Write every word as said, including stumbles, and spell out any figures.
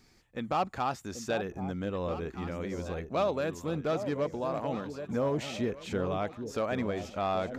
And Bob Costas and said Bob it in the middle Bob of it. Costas you know, he was like, well, Lance Lynn does give up a lot of homers. No shit, Sherlock. So anyways, uh,